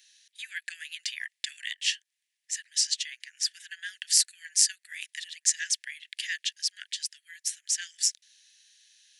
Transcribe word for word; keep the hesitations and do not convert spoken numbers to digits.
"You are going into your dotage," said Missus Jenkins, with an amount of scorn so great that it exasperated Ketch as much as the words themselves.